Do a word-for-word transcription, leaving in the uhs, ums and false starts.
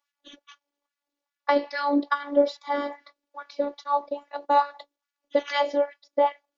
I don't understand what you're talking about. The desert, then?